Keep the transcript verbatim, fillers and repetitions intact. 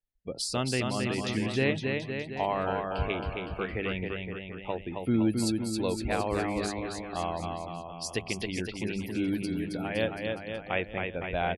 But Sunday, but Sunday Monday, Tuesday, Tuesday are cake for hitting, hitting healthy foods, foods low calories, um, um, sticking to your clean foods in your diet. I think that that